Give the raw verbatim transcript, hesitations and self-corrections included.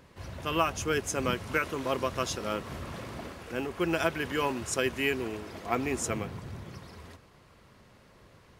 طلعت شوية سمك بعتهم ب أربعطعش ألف، لأنه كنا قبل بيوم صيدين وعاملين سمك.